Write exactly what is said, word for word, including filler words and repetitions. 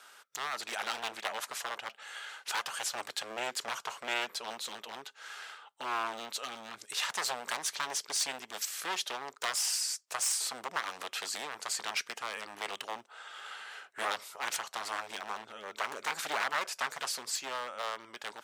Ja, also die alle anderen wieder aufgefordert hat, fahrt doch jetzt mal bitte mit, macht doch mit und und und. Und ähm, ich hatte so ein ganz kleines bisschen die Befürchtung, dass das zum Bumerang wird für sie und dass sie dann später im Velodrom ja, einfach da sagen die anderen, äh, danke, danke für die Arbeit, danke, dass du uns hier äh, mit der Gruppe